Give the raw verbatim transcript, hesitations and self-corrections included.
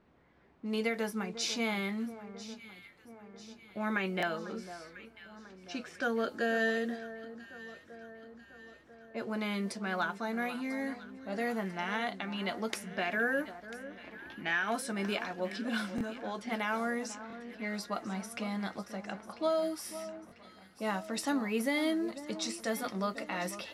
Neither does my chin or my nose. Cheeks still look good. It went into my laugh line right here. Other than that, I mean, it looks better now, so maybe I will keep it on for the full ten hours. Here's what my skin looks like up close. Yeah, for some reason, it just doesn't look as